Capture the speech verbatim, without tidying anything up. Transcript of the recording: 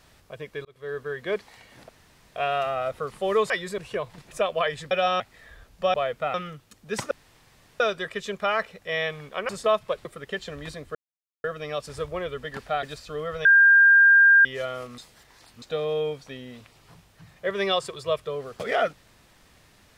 I think they look very, very good. Uh, for photos, I use it, you know, it's not why you should, but, uh, but buy a pack. Um, this is the, uh, their kitchen pack, and I'm not stuff, but for the kitchen I'm using for everything else is a, one of their bigger packs. I just threw everything, the um, stove, the, everything else that was left over. Oh yeah,